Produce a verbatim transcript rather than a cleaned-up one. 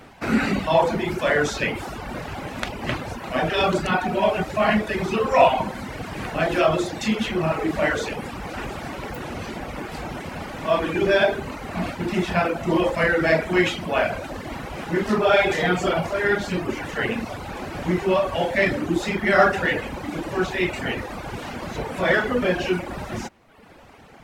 how to be fire safe. My job is not to go out and find things that are wrong. My job is to teach you how to be fire safe. How do we do that? We teach you how to do a fire evacuation plan. We provide hands-on fire extinguisher training. We do all kinds of C P R training. We do first aid training. So fire prevention is